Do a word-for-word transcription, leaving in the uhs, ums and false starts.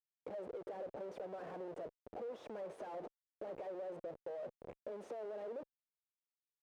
because it's at a place where I'm not having to push myself like I was before. And so when I look